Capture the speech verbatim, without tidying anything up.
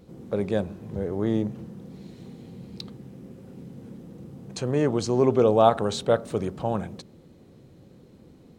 But again, we, to me, it was a little bit of lack of respect for the opponent.